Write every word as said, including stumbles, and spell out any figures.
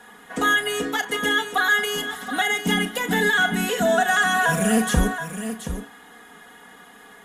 पानीपत का पानी मेरे करके गुलाबी हो रहा।